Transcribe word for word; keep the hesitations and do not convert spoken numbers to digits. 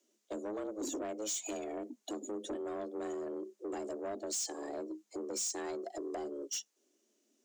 A woman with reddish hair talking to an old man by the waterside and beside a bench.